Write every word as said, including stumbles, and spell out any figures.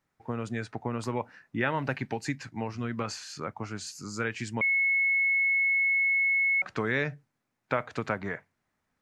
spokojnosť, nespokojnosť, lebo ja mám taký pocit, možno iba z, akože z reči z mojej... Tak to je, tak to tak je.